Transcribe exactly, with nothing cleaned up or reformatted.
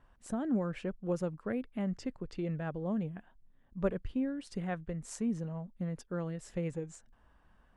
Sun worship was of great antiquity in Babylonia, but appears to have been seasonal in its earliest phases.